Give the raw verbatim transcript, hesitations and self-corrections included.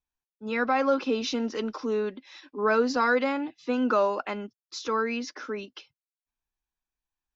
Nearby locations include Rossarden, Fingal and Storys Creek.